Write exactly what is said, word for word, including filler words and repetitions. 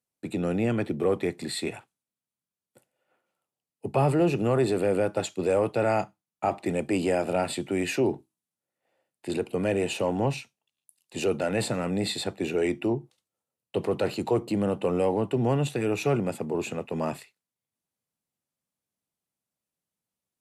Επικοινωνία με την πρώτη Εκκλησία. Ο Παύλος γνώριζε βέβαια τα σπουδαιότερα από την επίγεια δράση του Ιησού. Τις λεπτομέρειες όμως, τις ζωντανές αναμνήσεις από τη ζωή του, το πρωταρχικό κείμενο των λόγων του, μόνο στα Ιεροσόλυμα θα μπορούσε να το μάθει.